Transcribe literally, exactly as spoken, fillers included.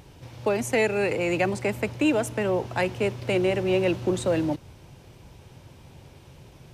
pueden ser, eh, digamos que efectivas, pero hay que tener bien el pulso del momento.